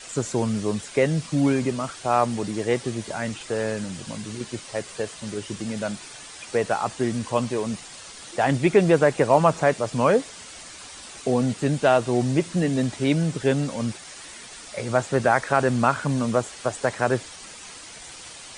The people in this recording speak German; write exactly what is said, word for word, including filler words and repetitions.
so ein, so ein Scan-Tool gemacht haben, wo die Geräte sich einstellen und wo man Beweglichkeitstests und solche Dinge dann später abbilden konnte. Und da entwickeln wir seit geraumer Zeit was Neues und sind da so mitten in den Themen drin. Und ey, was wir da gerade machen und was, was da gerade